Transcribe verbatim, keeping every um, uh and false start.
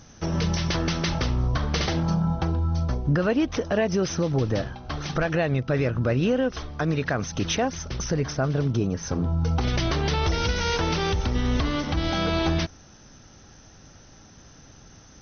Говорит Радио Свобода. В программе «Поверх барьеров» «Американский час» с Александром Генисом.